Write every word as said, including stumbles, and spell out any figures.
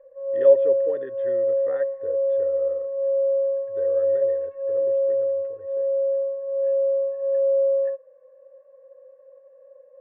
He also pointed to the fact that uh, there are many, and the number is three hundred twenty-six.